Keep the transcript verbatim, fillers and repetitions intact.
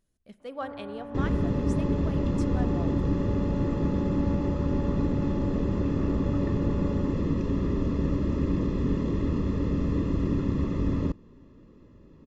If they want any of my feathers, they can wait until I'm old.